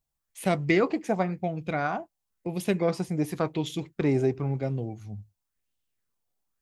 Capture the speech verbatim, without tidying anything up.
saber o que que você vai encontrar, ou você gosta assim desse fator surpresa ir para um lugar novo?